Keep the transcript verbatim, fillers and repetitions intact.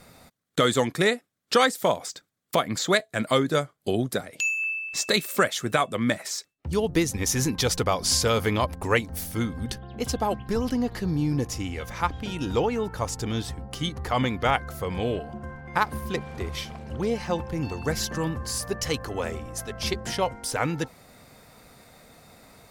Goes on clear, dries fast, fighting sweat and odour all day. Stay fresh without the mess. Your business isn't just about serving up great food. It's about building a community of happy, loyal customers who keep coming back for more. At Flipdish, we're helping the restaurants, the takeaways, the chip shops and the...